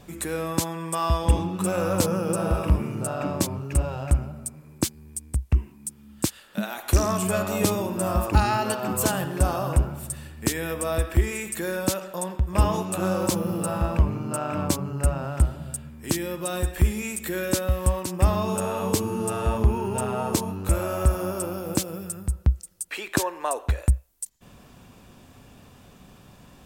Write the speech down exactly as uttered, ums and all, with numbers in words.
Que un mau cœur. Quand je Radio auf allen Zeitlauf, hier bei Pike und Mauke. Hier bei Pike und Mauke. Pike und Mauke.